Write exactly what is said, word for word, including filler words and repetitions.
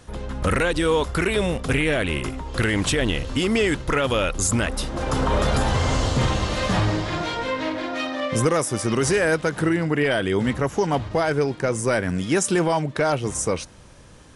Радио Крым Реалии. Крымчане имеют право знать. Здравствуйте, друзья, это Крым Реалии. У микрофона Павел Казарин. Если вам кажется, что